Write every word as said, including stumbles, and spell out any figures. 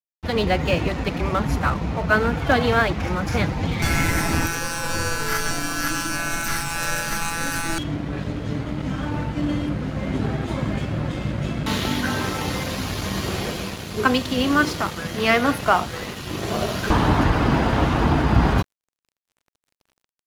人にだけ言ってきました。他の人には言ってません。髪切りました。似合いますか？